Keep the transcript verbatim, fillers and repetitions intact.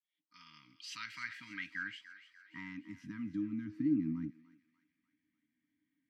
um, sci-fi filmmakers, and it's them doing their thing. And like,